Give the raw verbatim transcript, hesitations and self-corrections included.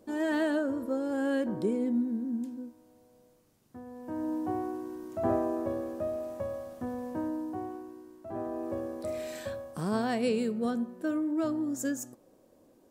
ever dim. I want the roses